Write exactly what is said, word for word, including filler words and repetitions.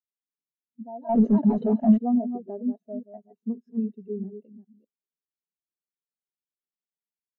As long as it doesn't serve as a smoke screen to do nothing.